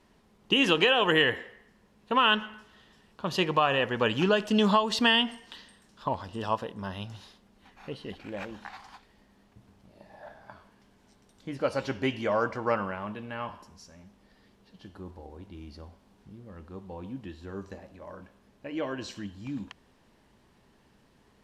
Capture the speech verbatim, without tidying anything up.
Diesel, get over here. Come on. Come say goodbye to everybody. You like the new house, man? Oh, I love it, man. This is great. Yeah. He's got such a big yard to run around in now. It's insane. Such a good boy, Diesel. You are a good boy. You deserve that yard. That yard is for you.